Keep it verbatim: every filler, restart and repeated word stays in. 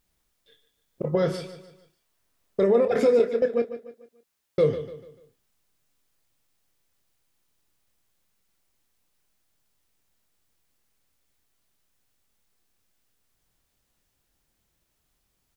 No, pues, pero bueno, Alexander, ¿qué me cuentas?